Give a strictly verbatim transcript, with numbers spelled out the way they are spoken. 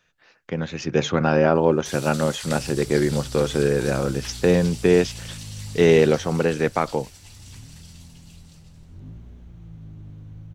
que no sé si te suena de algo. Los Serrano es una serie que vimos todos de, de adolescentes. Eh, Los Hombres de Paco.